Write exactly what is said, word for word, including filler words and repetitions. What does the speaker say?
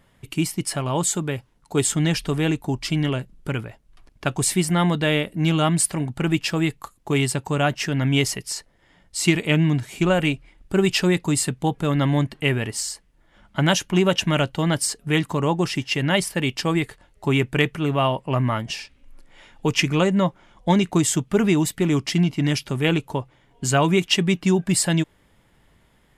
isticala osobe koje su nešto veliko učinile prve. Tako svi znamo da je Neil Armstrong prvi čovjek koji je zakoračio na mjesec, Sir Edmund Hillary prvi čovjek koji se popeo na Mont Everest, a naš plivač maratonac Veljko Rogošić je najstariji čovjek koji je preplivao La Manche. Očigledno, oni koji su prvi uspjeli učiniti nešto veliko, zauvijek će biti upisani